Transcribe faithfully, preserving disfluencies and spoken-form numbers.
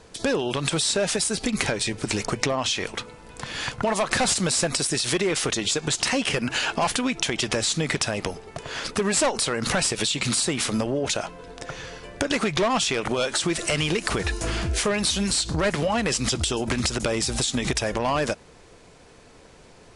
Spilled onto a surface that's been coated with liquid glass shield. One of our customers sent us this video footage that was taken after we'd treated their snooker table. The results are impressive, as you can see from the water. But liquid glass shield works with any liquid. For instance, red wine isn't absorbed into the base of the snooker table either.